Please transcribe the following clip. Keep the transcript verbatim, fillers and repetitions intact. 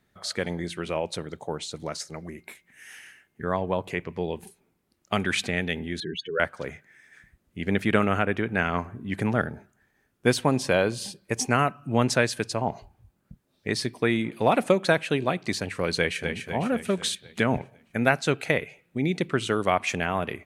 getting these results over the course of less than a week. You're all well capable of understanding users directly. Even if you don't know how to do it now, you can learn. This one says it's not one size fits all. Basically, a lot of folks actually like decentralization. A lot of folks don't, and that's okay. We need to preserve optionality.